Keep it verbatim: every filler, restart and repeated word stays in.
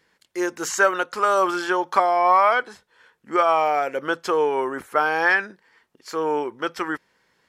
If the seven of clubs is your card, you are the mental refined. So mental re-